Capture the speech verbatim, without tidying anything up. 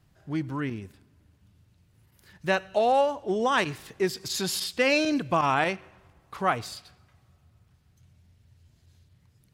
we breathe. That all life is sustained by Christ.